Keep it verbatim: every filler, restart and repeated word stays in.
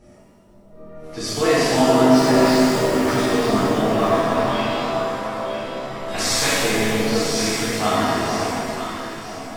Display a small landscape of crystals on a wall dark watch. A spectator of the sacred time.